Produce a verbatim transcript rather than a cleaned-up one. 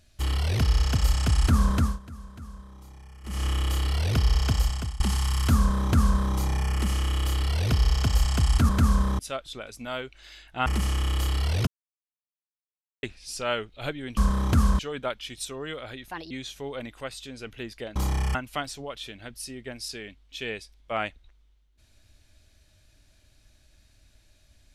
Such, let us know. Um, so I hope you enjoyed that tutorial. I hope you found it useful. Any questions, then please get in. And thanks for watching. Hope to see you again soon. Cheers. Bye.